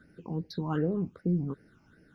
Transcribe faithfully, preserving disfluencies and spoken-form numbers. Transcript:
entoure alors après une